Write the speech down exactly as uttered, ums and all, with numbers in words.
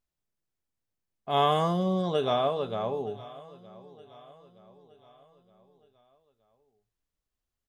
Ah, legal, legal.